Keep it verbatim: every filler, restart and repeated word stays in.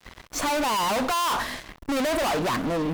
ใช่แล้วก็มีเรื่องจะบอกอีกอย่างหนึ่ง